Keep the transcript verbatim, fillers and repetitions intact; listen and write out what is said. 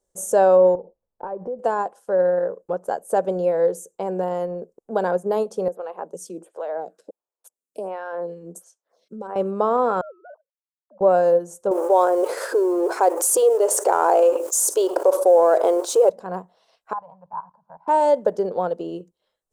So I did that for, what's that, seven years. And then when I was nineteen is when I had this huge flare up. And my mom was the one who had seen this guy speak before, and she had kind of had it in the back of her head, but didn't want to be